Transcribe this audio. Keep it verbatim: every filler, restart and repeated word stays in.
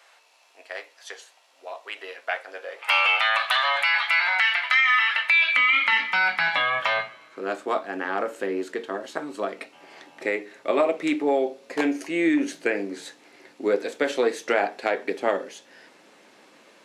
Okay, it's just what we did back in the day. So that's what an out-of-phase guitar sounds like. Okay, a lot of people confuse things with, especially Strat type guitars.